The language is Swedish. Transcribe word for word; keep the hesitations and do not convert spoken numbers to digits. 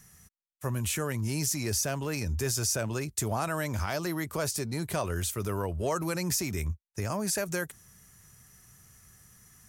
From ensuring easy assembly and disassembly to honoring highly requested new colors for their award-winning seating, they always have their